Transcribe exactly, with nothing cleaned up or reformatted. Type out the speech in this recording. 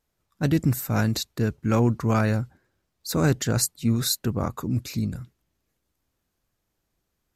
I didn't find the blow dryer, so I just used the vacuum cleaner.